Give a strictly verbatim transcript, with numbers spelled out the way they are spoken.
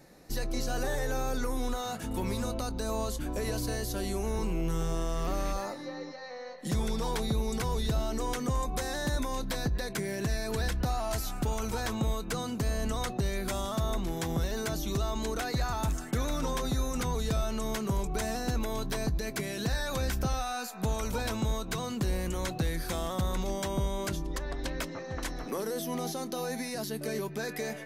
Si aquí sale la luna, con mis notas de voz ella se desayuna. You know, you know, ya no nos vemos desde que lejos estás. Volvemos donde nos dejamos, en la ciudad muralla. You know, you know, ya no nos vemos desde que lejos estás. Volvemos donde nos dejamos. No eres una santa, baby, hace que yo peque.